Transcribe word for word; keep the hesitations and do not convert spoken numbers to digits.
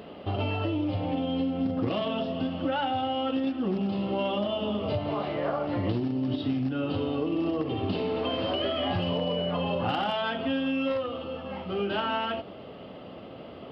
Across the crowded room wall, close enough. I can look, but I